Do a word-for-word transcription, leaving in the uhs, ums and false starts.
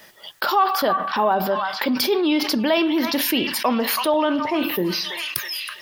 Carter, however, continues to blame his defeat on the stolen papers.